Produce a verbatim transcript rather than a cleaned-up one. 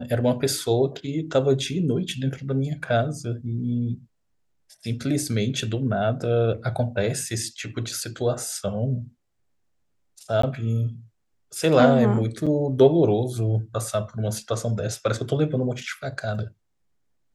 Era uma pessoa que estava dia e noite dentro da minha casa e simplesmente do nada acontece esse tipo de situação, sabe? Sei lá, é Aham. muito doloroso passar por uma situação dessa. Parece que eu tô levando um monte de facada.